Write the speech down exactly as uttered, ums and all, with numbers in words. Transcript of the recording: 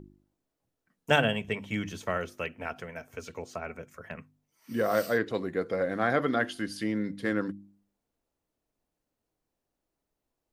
not anything huge as far as like not doing that physical side of it for him. Yeah, I, I totally get that. And I haven't actually seen Tanner